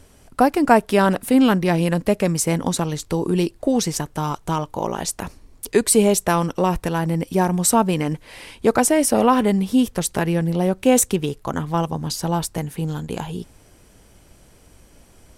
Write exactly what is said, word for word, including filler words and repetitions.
Kaiken kaikkiaan Finlandia-hiihdon tekemiseen osallistuu yli kuusisataa talkoolaista. Yksi heistä on lahtelainen Jarmo Savinen, joka seisoi Lahden hiihtostadionilla jo keskiviikkona valvomassa lasten Finlandia-hiihtoa.